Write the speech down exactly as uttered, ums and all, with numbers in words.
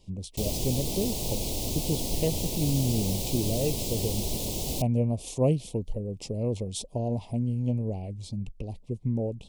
and was dressed in a greatcoat, which was perfectly new and too large for him, and in a frightful pair of trousers, all hanging in rags and black with mud.